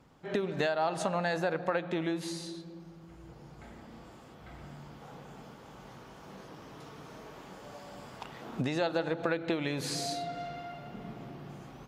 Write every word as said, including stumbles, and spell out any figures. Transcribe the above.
They are also known as the reproductive leaves. These are the reproductive leaves.